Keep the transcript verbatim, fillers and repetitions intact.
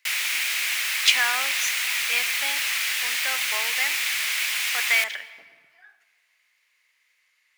Charles F. Bolden, J R